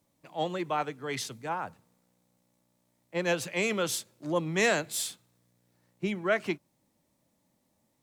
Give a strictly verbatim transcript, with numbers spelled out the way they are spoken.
only by the grace of God. And as Amos laments, he recognizes